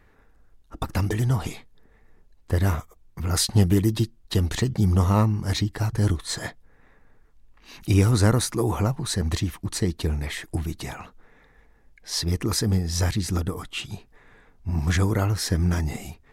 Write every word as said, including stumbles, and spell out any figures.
A pak tam byly nohy. Teda vlastně vy lidi těm předním nohám říkáte ruce. I jeho zarostlou hlavu jsem dřív ucítil, než uviděl. Světlo se mi zařízlo do očí. Mžoural jsem na něj.